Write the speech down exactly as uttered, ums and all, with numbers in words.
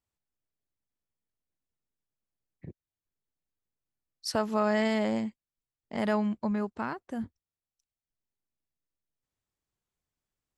Sua avó é... era hom- homeopata?